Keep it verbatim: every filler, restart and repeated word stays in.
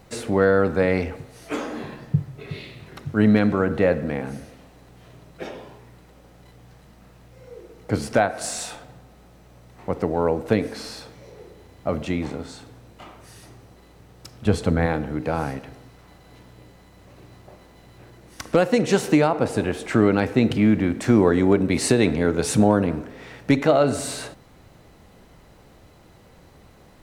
where they remember a dead man. Because that's what the world thinks of Jesus. Just a man who died. But I think just the opposite is true, and I think you do too, or you wouldn't be sitting here this morning. Because